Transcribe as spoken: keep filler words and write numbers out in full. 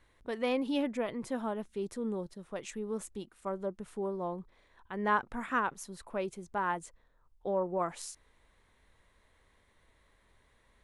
But then he had written to her a fatal note of which we will speak further before long, and that perhaps was quite as bad, or worse.